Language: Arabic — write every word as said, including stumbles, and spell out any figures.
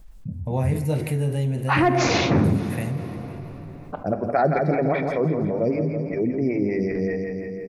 هو هيفضل كده دايما دايما محدش. ولا فاهم؟ انا كنت قاعد بكلم واحد سعودي من قريب بيقول لي